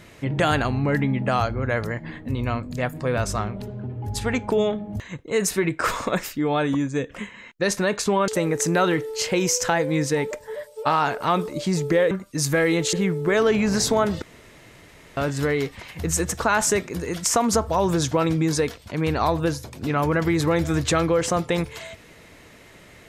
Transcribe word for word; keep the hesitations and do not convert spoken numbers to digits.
You're done, I'm murdering your dog, or whatever. And you know, they have to play that song. It's pretty cool. It's pretty cool if you want to use it. This next one thing, it's another chase type music. Uh, um, he's very is very interesting. He rarely uses this one. Uh, it's very, it's it's a classic. It, it sums up all of his running music. I mean, all of his, you know, whenever he's running through the jungle or something.